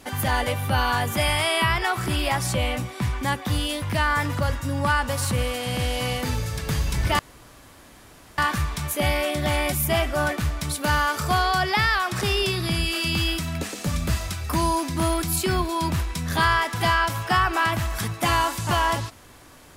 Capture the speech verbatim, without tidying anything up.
הצלפה זה אנוכי השם, נכיר כאן כל תנועה בשם. כך צעירי סגול, שבח עולם חיריק, קובוץ שורוק, חטף קמת, חטף